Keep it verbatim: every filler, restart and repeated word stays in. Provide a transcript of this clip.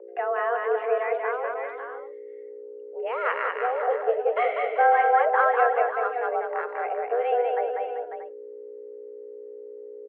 go out and treat ourselves. Yeah. So like, what's all your big social what's after, including like, like, like, like